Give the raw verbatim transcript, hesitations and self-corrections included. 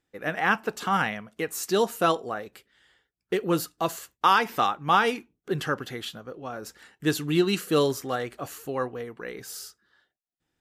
And at the time, it still felt like it was, a f- I thought, my interpretation of it was, this really feels like a four-way race